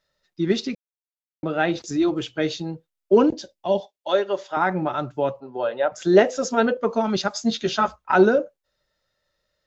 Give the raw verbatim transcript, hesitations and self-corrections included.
die wichtigsten im Bereich S E O besprechen und auch eure Fragen beantworten wollen. Ihr habt es letztes Mal mitbekommen, ich habe es nicht geschafft, alle